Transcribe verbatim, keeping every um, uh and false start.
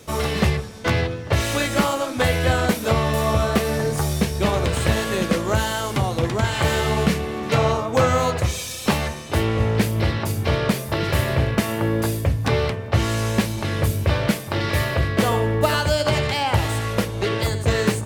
We're gonna make a noise, gonna send it around, all around the world. Don't bother to ask, the answer's